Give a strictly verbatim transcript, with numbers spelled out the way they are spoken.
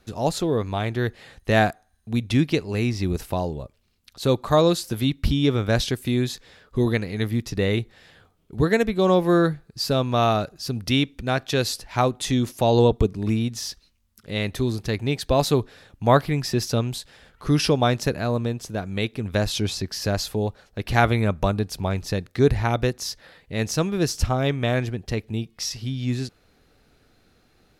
There's also a reminder that we do get lazy with follow-up. So Carlos, the V P of InvestorFuse, who we're going to interview today, we're going to be going over some uh, some deep, not just how to follow up with leads and tools and techniques, but also marketing systems, crucial mindset elements that make investors successful, like having an abundance mindset, good habits, and some of his time management techniques he uses.